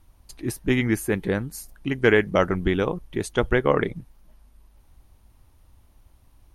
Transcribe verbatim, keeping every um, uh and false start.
Speaking this sentence, click the red button below to stop recording.